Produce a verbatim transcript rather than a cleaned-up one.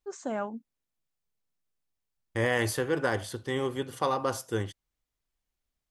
do céu. É, isso é verdade. Isso eu tenho ouvido falar bastante.